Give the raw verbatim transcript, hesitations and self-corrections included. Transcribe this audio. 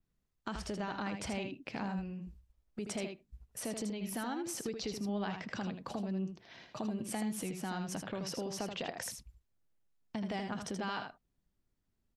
after that, I take, um, we take certain exams, which is more like a kind of common, common sense exams across all subjects. And then after that,